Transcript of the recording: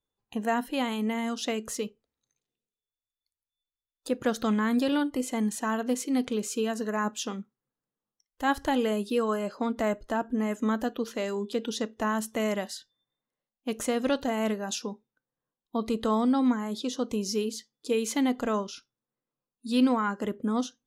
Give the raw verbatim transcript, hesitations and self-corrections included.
εδάφια ένα έως έξι. Και προς τον άγγελον της εν Σάρδεσιν εκκλησίας γράψον. Ταύτα λέγει ο έχων τα επτά πνεύματα του Θεού και τους επτά αστέρας. Εξεύρω τα έργα σου, ότι το όνομα έχεις ότι ζεις και είσαι νεκρός. Γίνου άγρυπνος